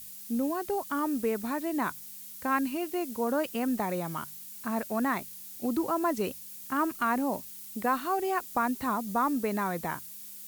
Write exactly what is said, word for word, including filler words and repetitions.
ᱱᱚᱣᱟ ᱫᱚ ᱟᱢ ᱵᱮᱵᱷᱟᱨ ᱨᱮᱱᱟᱜ ᱠᱟᱱᱦᱮᱲ ᱨᱮ ᱜᱚᱲᱚᱭ ᱮᱢ ᱫᱟᱲᱮᱹᱭᱟᱢᱟ ᱟᱨ ᱚᱱᱟᱭ ᱩᱫᱩᱜ ᱟᱢᱟ ᱡᱮ ᱟᱢ ᱟᱨᱦᱚᱸ ᱜᱟᱦᱟᱣ ᱨᱮᱭᱟᱜ ᱯᱟᱱᱛᱷᱟ ᱵᱟᱢ ᱵᱮᱱᱟᱣ ᱮᱫᱟ ᱾